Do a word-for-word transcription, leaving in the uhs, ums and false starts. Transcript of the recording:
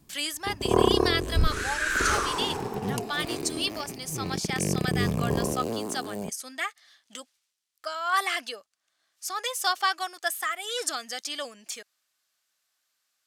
फ्रिजमा धेरै मात्रामा बरफ जमिने र पानी चुही बस्ने समस्या समाधान गर्न सकिन्छ भन्ने सुन्दा ढुक्क लाग्यो। सधैँ सफा गर्नु त साह्रै झन्झटिलो हुन्थ्यो।